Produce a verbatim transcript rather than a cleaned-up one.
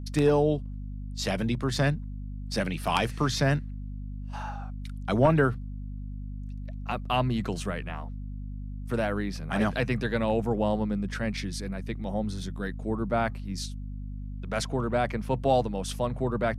still seventy percent, seventy-five percent. I wonder. I'm Eagles right now for that reason. I know. I, I think they're going to overwhelm them in the trenches, and I think Mahomes is a great quarterback. He's the best quarterback in football, the most fun quarterback